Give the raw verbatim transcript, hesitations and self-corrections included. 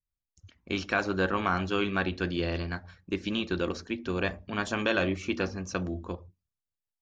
È il caso del romanzo Il marito di Elena, definito dallo scrittore "una ciambella riuscita senza buco".